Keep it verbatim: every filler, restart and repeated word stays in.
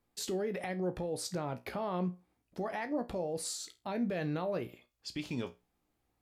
Story at agripulse dot com. For AgriPulse, I'm Ben Nuelle. Speaking of